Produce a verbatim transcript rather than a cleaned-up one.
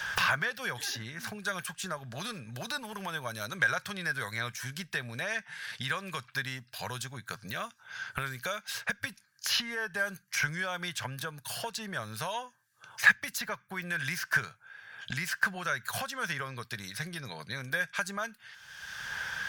밤에도 역시 성장을 촉진하고 모든 모든 호르몬에 관여하는 멜라토닌에도 영향을 주기 때문에 이런 것들이 벌어지고 있거든요. 그러니까 햇빛에 대한 중요함이 점점 커지면서 햇빛이 갖고 있는 리스크, 리스크보다 커지면서 이런 것들이 생기는 거거든요. 근데 하지만